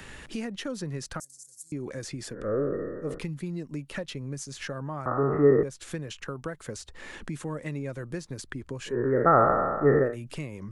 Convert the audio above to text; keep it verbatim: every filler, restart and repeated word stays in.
He had chosen his time with a view, as he said, of conveniently catching Missus Charmant who had just finished her breakfast before any other business people should. And he came.